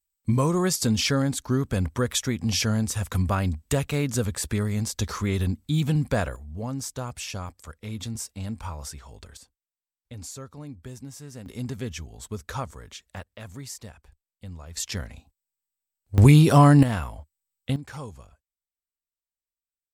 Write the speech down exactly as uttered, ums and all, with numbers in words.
Motorist Insurance Group and Brick Street Insurance have combined decades of experience to create an even better one-stop shop for agents and policyholders, encircling businesses and individuals with coverage at every step in life's journey. We are now Encova.